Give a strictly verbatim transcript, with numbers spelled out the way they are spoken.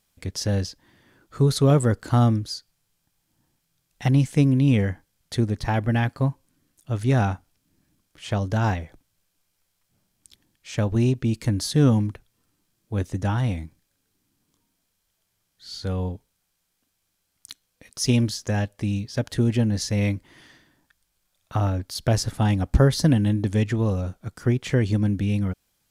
It says, whosoever comes anything near to the tabernacle of Yah shall die. Shall we be consumed with dying? So it seems that the Septuagint is saying, uh, specifying a person, an individual, a, a creature, a human being, or